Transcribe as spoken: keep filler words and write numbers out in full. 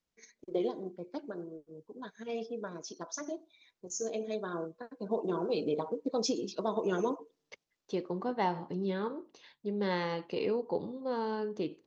Thì đấy là một cái cách mà cũng là hay khi mà chị đọc sách ấy. Ngày xưa em hay vào các cái hội nhóm để để đọc ấy. Thế còn chị, chị có vào hội nhóm không? Chị cũng có vào hội nhóm, nhưng mà kiểu cũng uh, thì